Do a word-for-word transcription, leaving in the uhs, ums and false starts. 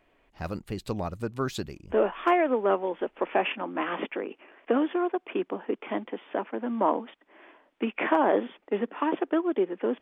haven't faced a lot of adversity. The higher the levels of professional mastery, those are the people who tend to suffer the most, because there's a possibility that those